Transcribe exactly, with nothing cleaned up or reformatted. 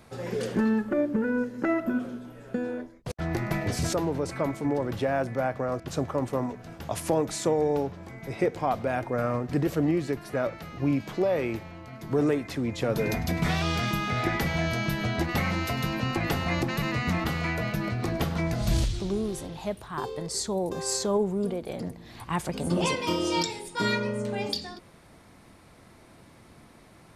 Some of us come from more of a jazz background. Some come from a funk, soul, a hip-hop background. The different musics that we play relate to each other. Blues and hip-hop and soul is so rooted in African music.